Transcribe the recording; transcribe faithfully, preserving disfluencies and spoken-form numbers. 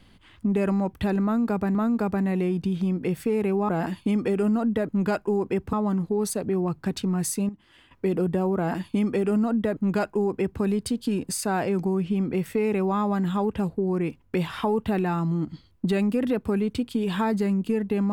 nder moftal manga manga bana leydi himɓe feere wara himɓe ɗo nodda ngaɗoɓe pawan hosa ɓe wakkati masin ɓe ɗo dawra himɓe ɗo nodda ngaɗoɓe politiki sa'ego himɓe feere wawan hauta hoore ɓe hauta laamu jangirde politiki ha jangirde